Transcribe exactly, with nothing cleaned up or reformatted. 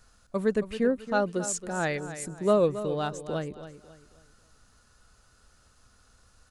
Over the pure cloudless sky was the glow of the last light.